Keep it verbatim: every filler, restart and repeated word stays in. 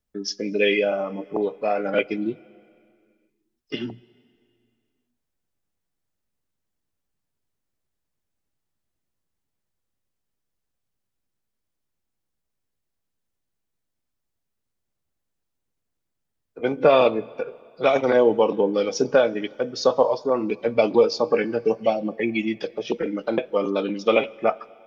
اسكندرية، مطروح بقى الأماكن دي. طب أنت بت... لا أنا ناوي برضه والله، بس أنت يعني بتحب السفر أصلا، بتحب أجواء السفر إن أنت تروح بقى مكان جديد تكتشف المكان، ولا بالنسبة لك لا؟